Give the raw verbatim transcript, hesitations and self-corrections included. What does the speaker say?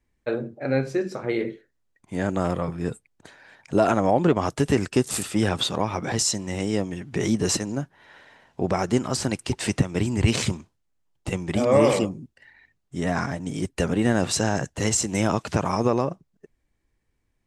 انا أنا نسيت صحيح. يا نهار ابيض. لا انا عمري ما حطيت الكتف فيها بصراحة، بحس ان هي مش بعيدة سنة. وبعدين اصلا الكتف تمرين رخم، تمرين اه. رخم. يعني التمرينة نفسها تحس ان هي اكتر عضلة